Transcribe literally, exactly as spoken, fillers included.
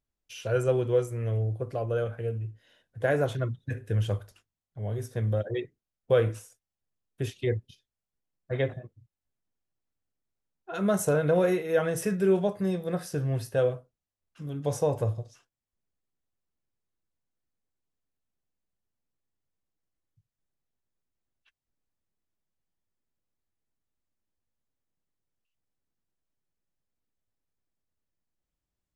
مش عايز ازود وزن وكتله عضليه والحاجات دي. انت عايز عشان ابقى فت مش اكتر. هو جسمي يبقى ايه؟ كويس. مفيش كيرش. حاجات تانية. مثلا اللي هو ايه يعني صدري وبطني بنفس المستوى. بالبساطه خالص.